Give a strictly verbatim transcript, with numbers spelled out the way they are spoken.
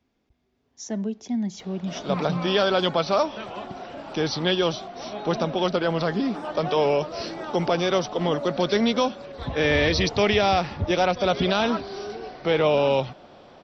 События на сегодняшний La plantilla del año pasado, que sin ellos pues tampoco estaríamos aquí, tanto compañeros como el cuerpo técnico. Eh, es historia llegar hasta la final, pero